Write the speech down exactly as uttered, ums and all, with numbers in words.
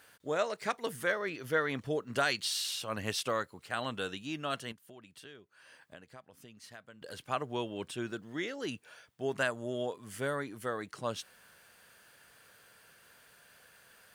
Well, a couple of very, very important dates on a historical calendar. The year nineteen forty-two, and a couple of things happened as part of World War Two that really brought that war very, very close.